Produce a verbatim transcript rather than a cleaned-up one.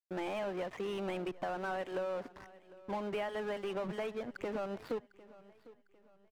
torneos y así, me invitaban a ver los mundiales de League of Legends, que son súper